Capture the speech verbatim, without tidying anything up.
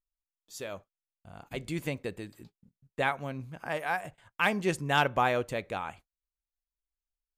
So uh, I do think that the, that one, I, I, I'm just not a biotech guy.